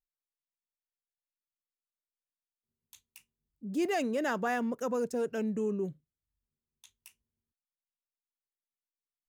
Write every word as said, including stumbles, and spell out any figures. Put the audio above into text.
Gidan yana bayan maƙabartar Ɗandolo.